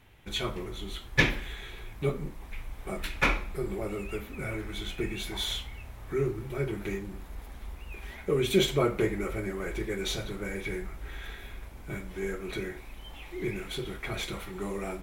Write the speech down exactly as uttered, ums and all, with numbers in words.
Metropolis was not, I don't know whether the area was as big as this room. It might have been, it was just about big enough anyway to get a set of eight in and be able to, you know, sort of cast off and go around